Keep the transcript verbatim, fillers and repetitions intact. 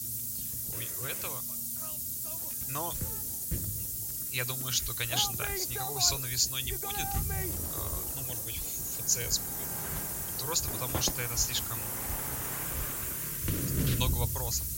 у этого. Но я думаю, что, конечно, да, никакого сезона весной не будет. Ну, может быть, в ФЦС будет. Просто потому, что это слишком много вопросов.